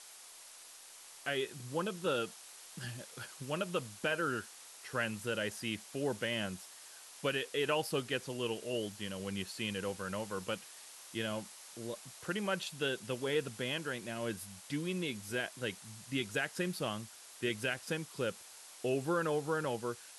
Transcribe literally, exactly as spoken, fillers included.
I one of the one of the better trends that I see for bands, but it, it also gets a little old, you know, when you've seen it over and over. But, you know, pretty much the, the way the band right now is doing the exact, like the exact same song, the exact same clip over and over and over,